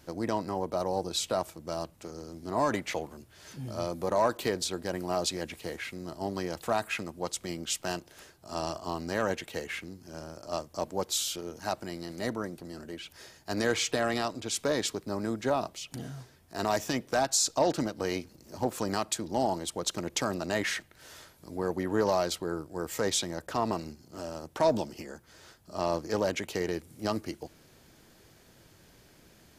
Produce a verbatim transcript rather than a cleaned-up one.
We don't know about all this stuff about uh, minority children, mm-hmm. uh, but our kids are getting lousy education. Only a fraction of what's being spent uh, on their education, uh, of, of what's uh, happening in neighboring communities, and they're staring out into space with no new jobs. Yeah. And I think that's ultimately, hopefully not too long, is what's going to turn the nation, where we realize we're, we're facing a common uh, problem here of ill-educated young people.